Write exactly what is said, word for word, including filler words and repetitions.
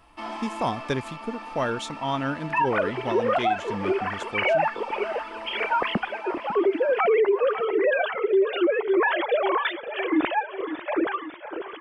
He thought that if he could acquire some honor and glory while engaged in making his fortune,